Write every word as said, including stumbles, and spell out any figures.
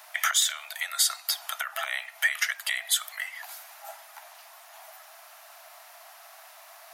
presumed innocent, but they're playing Patriot games with me.